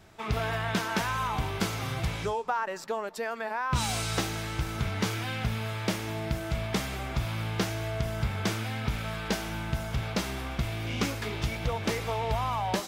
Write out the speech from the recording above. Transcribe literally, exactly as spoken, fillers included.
Nobody's gonna tell me how. You can keep your paper walls,